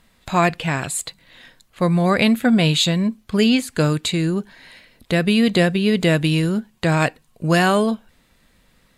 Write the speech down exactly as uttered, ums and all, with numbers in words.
podcast. For more information, please go to w w w dot well